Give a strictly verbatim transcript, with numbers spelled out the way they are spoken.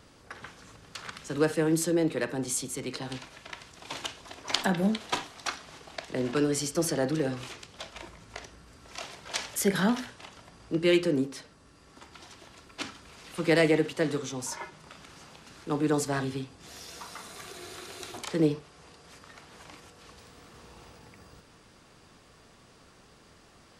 Ça doit faire une semaine que l'appendicite s'est déclarée. Ah bon? Elle a une bonne résistance à la douleur. C'est grave? Une péritonite. Faut qu'elle aille à l'hôpital d'urgence. L'ambulance va arriver. Tenez.